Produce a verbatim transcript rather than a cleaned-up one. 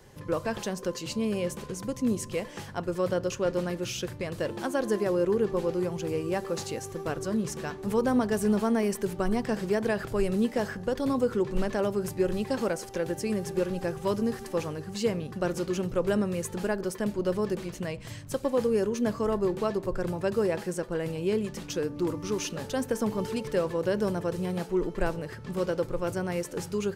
W blokach często ciśnienie jest zbyt niskie, aby woda doszła do najwyższych pięter, a zardzewiałe rury powodują, że jej jakość jest bardzo niska. Woda magazynowana jest w baniakach, wiadrach, pojemnikach, betonowych lub metalowych zbiornikach oraz w tradycyjnych zbiornikach wodnych tworzonych w ziemi. Bardzo dużym problemem jest brak dostępu do wody pitnej, co powoduje różne choroby układu pokarmowego, jak zapalenie jelit czy dór brzuszny. Częste są konflikty o wodę do nawadniania pól uprawnych. Woda doprowadzana jest z dużych